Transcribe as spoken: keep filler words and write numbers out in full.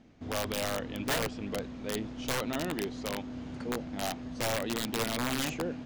well they are in person, but they show it in our interviews. So cool. Yeah. So are you going to do another one? Sure.